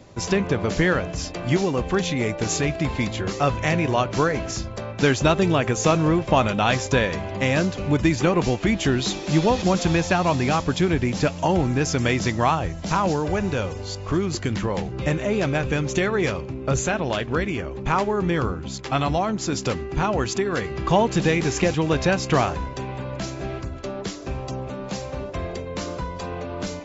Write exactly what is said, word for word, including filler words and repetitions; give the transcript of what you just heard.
Distinctive appearance, you will appreciate the safety feature of anti-lock brakes. There's nothing like a sunroof on a nice day. And with these notable features, you won't want to miss out on the opportunity to own this amazing ride. Power windows, cruise control, an A M F M stereo, a satellite radio, power mirrors, an alarm system, power steering. Call today to schedule a test drive.